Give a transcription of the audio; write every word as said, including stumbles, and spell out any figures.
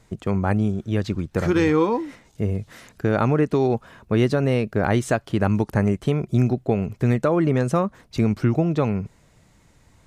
좀 많이 이어지고 있더라고요. 그래요? 예, 그 아무래도 뭐 예전에 그 아이스하키 남북 단일팀, 인국공 등을 떠올리면서 지금 불공정